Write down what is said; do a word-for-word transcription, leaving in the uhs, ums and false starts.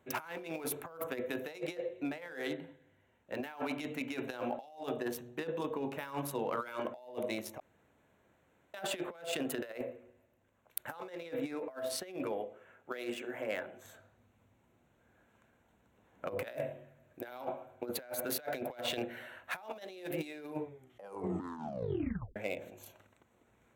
timing was perfect, that they get married, and now we get to give them all of this biblical counsel around all of these topics. Let me ask you a question today. How many of you are single? Raise your hands. Okay. Now, let's ask the second question. How many of you are hands?